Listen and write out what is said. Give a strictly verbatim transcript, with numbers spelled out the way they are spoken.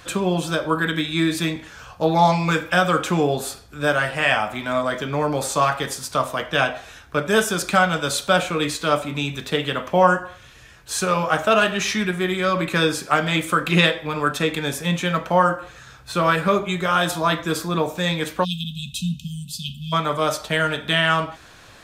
tools that we're going to be using along with other tools that I have, you know, like the normal sockets and stuff like that. But this is kind of the specialty stuff you need to take it apart. So I thought I'd just shoot a video because I may forget when we're taking this engine apart. So I hope you guys like this little thing. It's probably going to be two parts, like one of us tearing it down.